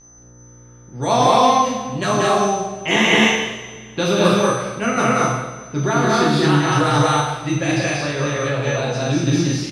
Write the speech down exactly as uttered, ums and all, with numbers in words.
Wrong. No. No. Eh. Doesn't work. No, no, no, no. The Browns should not drop the best player available.